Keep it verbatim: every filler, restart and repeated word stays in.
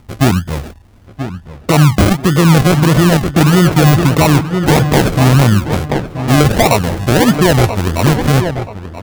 Compite con nosotros una experiencia musical proporcionante. Los sábados de once a doce de la noche